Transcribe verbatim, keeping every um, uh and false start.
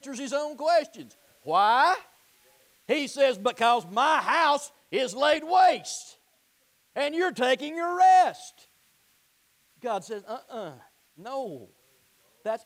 answers his own questions. Why? He says, because my house is laid waste, and you're taking your rest. God says, uh-uh, no. That's